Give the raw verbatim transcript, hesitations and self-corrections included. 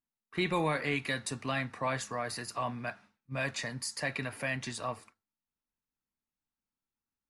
People were eager to blame price rises on mer- merchants taking advantage of